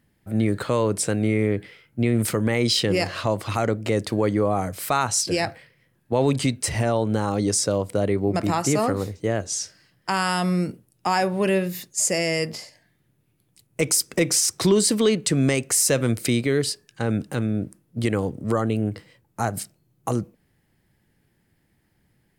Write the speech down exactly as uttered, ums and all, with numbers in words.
new codes and new new information yeah. of how to get to where you are faster. Yeah. What would you tell now yourself that it will My be differently? Self? Yes. Um, I would have said Ex- exclusively to make seven figures. Um, um, you know, running. I've. I'll,